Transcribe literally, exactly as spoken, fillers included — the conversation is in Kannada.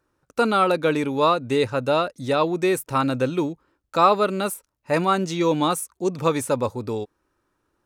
ರಕ್ತನಾಳಗಳಿರುವ ದೇಹದ ಯಾವುದೇ ಸ್ಥಾನದಲ್ಲೂ ಕಾವರ್ನಸ್ ಹೆಮಾಂಜಿಯೋಮಾಸ್ ಉದ್ಭವಿಸಬಹುದು.